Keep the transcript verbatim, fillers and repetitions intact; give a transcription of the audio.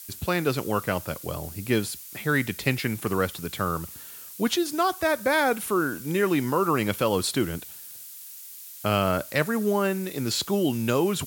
His plan doesn't work out that well. He gives Harry detention for the rest of the term, which is not that bad for nearly murdering a fellow student. Uh, everyone in the school knows